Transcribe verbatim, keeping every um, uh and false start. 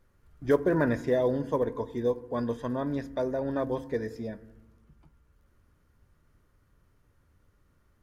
yo permanecía aún sobrecogido cuando sonó a mi espalda una voz que decía: